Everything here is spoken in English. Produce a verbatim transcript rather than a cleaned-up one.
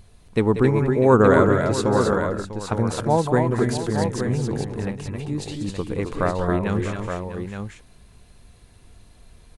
They were bringing order out of disorder, having a small grain of experience mingled in a confused heap of a priori notion.